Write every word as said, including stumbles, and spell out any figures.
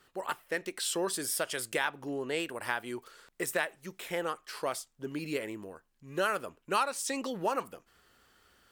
more authentic sources such as Gabagool and Eight, what have you, is that you cannot trust the media anymore. None of them. Not a single one of them.